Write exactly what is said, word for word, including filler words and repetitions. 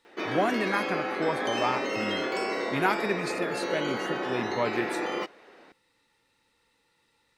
One, they're not going to cost a lot to make. You're not going to be spending triple A budgets